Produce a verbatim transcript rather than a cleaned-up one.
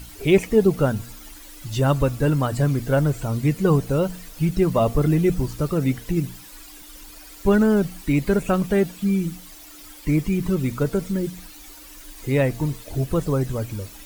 हेच ते दुकान ज्याबद्दल माझ्या मित्रानं सांगितलं होतं की ते वापरलेली पुस्तकं विकतील. पण ते तर सांगतायत की ते ती इथं विकतच नाहीत. हे ऐकून खूपच वाईट वाटलं.